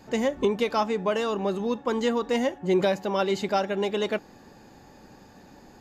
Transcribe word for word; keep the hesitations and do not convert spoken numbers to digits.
हैं। इनके काफी बड़े और मजबूत पंजे होते हैं जिनका इस्तेमाल ये शिकार करने के लिए करते हैं।